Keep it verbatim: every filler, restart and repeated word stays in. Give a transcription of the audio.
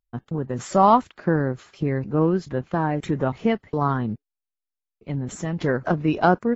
With a soft curve here goes the thigh to the hip line. In the center of the upper